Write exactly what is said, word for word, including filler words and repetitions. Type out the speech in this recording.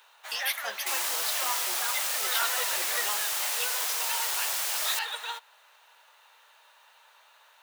Each country was to approve two patients who were not naturalistic.